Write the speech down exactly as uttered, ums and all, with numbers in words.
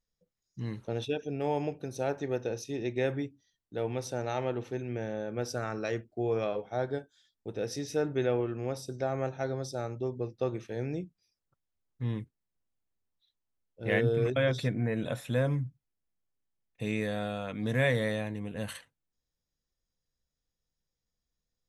امم. فانا شايف ان هو ممكن ساعات يبقى تأثير ايجابي لو مثلا عملوا فيلم آه، مثلا عن لعيب كورة او حاجة، وتأثير سلبي لو الممثل ده عمل حاجة مثلا عن دور بلطجي، فاهمني؟ امم. يعني انت آه، انت رأيك ش- ان الافلام هي مراية يعني من الاخر؟